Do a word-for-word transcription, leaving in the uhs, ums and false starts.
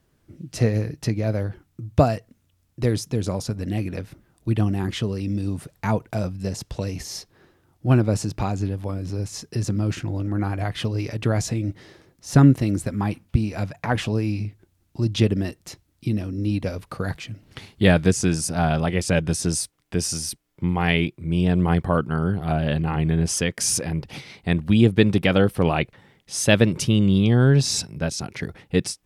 to together. But there's there's also the negative. We don't actually move out of this place. One of us is positive, one of us is emotional, and we're not actually addressing some things that might be of actually legitimate, you know, need of correction. Yeah, this is, uh, like I said, this is, this is my, me and my partner, uh, a nine and a six. And, and we have been together for like seventeen years. That's not true. It's